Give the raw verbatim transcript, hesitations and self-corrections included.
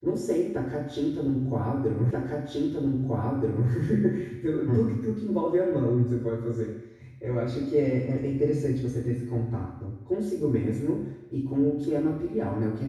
Não sei, tacar tinta num quadro, tacar tinta num quadro, tudo, tudo que envolve a mão você pode fazer. Eu acho que é, é interessante você ter esse contato consigo mesmo e com o que é material, né? O que é